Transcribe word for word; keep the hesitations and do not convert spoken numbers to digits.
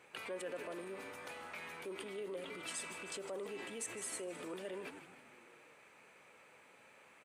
कितना ज़्यादा पानी हो, क्योंकि ये नहर पीछे से पीछे पानी देती है, इसके से दो नहरें